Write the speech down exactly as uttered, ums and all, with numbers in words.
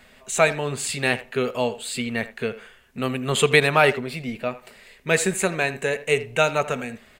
Simon Sinek o Sinek, non, non so bene mai come si dica, ma essenzialmente è dannatamente